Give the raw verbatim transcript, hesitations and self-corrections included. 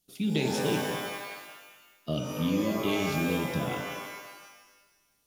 A few days later. A few days later.